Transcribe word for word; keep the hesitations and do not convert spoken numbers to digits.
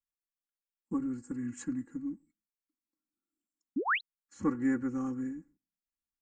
ഓരോരുത്തരെയും ക്ഷണിക്കുന്നു. സ്വർഗീയ പിതാവേ,